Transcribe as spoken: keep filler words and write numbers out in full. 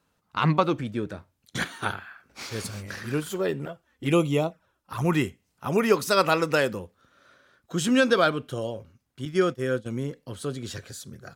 안 봐도 비디오다. 아, 세상에 이럴 수가 있나? 일억이야? 아무리 아무리 역사가 다르다 해도 구십 년대 말부터 비디오 대여점이 없어지기 시작했습니다.